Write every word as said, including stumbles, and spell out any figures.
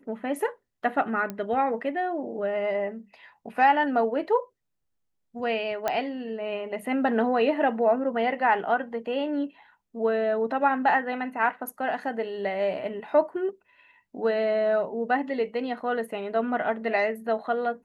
مفاسة اتفق مع الضباع وكده و... وفعلا موته و... وقال لسيمبا ان هو يهرب وعمره ما يرجع الارض تاني. و... وطبعا بقى زي ما انت عارفة سكار اخد ال- الحكم و... وبهدل الدنيا خالص، يعني دمر ارض العزة وخلص